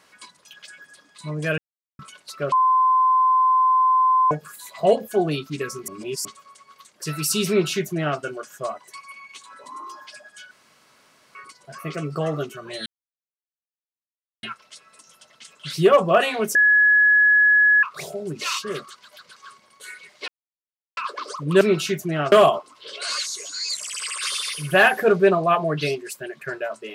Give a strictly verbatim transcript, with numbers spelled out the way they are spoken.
Well, we gotta just go. Hopefully he doesn't see me. Because if he sees me and shoots me off, then we're fucked. I think I'm golden from here. Yo, buddy, what's up? Holy shit. Nothing shoots me off. Oh. That could have been a lot more dangerous than it turned out being.